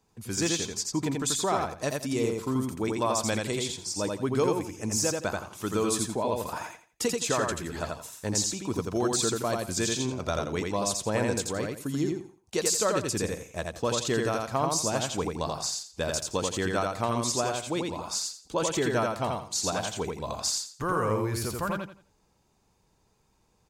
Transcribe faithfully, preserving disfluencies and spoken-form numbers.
and physicians who can prescribe F D A-approved weight loss medications like Wegovy and Zepbound for those who qualify. Take charge of your health and speak with a board-certified physician about a weight loss plan that's right for you. Get started today at plushcare.com slash weight loss. That's plushcare.com slash weight loss. plushcare.com slash weight loss. Burrow is a furniture...